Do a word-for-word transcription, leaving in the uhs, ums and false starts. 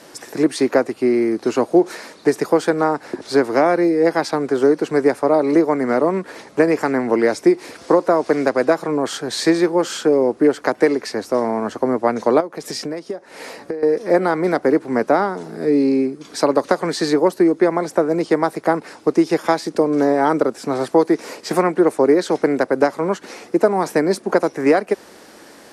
Στη θλίψη οι κάτοικοι του Σοχού. Δυστυχώς ένα ζευγάρι έχασαν τη ζωή τους με διαφορά λίγων ημερών, δεν είχαν εμβολιαστεί. Πρώτα ο πενηνταπεντάχρονος σύζυγος, ο οποίος κατέληξε στο νοσοκομείο Παπα-Νικολάου, και στη συνέχεια ένα μήνα περίπου μετά η σαρανταοκτάχρονη σύζυγός του, η οποία μάλιστα δεν είχε μάθει καν ότι είχε χάσει τον άντρα της. Να σας πω ότι σύμφωνα με πληροφορίες ο πενηνταπεντάχρονος ήταν ο ασθενής που κατά τη διάρκεια